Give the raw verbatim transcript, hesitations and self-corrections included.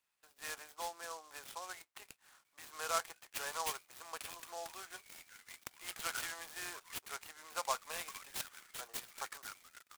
diye rezil olmayalım diye. Sonra gittik. Biz merak ettik, dayanamadık. Bizim maçımızın olduğu gün ilk rakibimizi, rakibimize bakmaya gittik. Hani sakın